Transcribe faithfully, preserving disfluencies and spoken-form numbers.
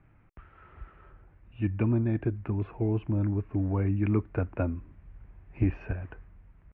"You dominated those horsemen with the way you looked at them," he said.